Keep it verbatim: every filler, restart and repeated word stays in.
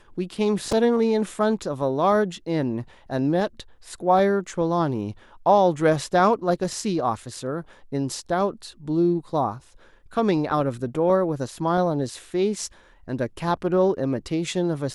We came suddenly in front of a large inn, and met Squire Trelawney, all dressed out like a sea officer, in stout blue cloth, coming out of the door with a smile on his face and a capital imitation of a